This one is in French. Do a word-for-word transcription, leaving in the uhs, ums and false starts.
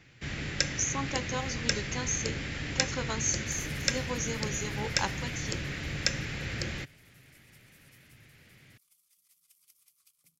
cent quatorze rue de Quincé, quatre-vingt-six, zéro zéro zéro à Poitiers.